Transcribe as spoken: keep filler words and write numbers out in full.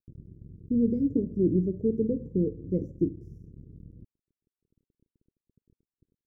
He will then conclude with a quotable quote that sticks.